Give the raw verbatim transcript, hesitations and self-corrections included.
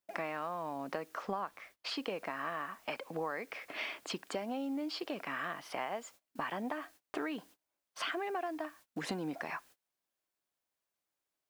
그러니까요. The clock, 시계가 at work, 직장에 있는 시계가 says, 말한다. three, 삼을 말한다. 무슨 의미일까요?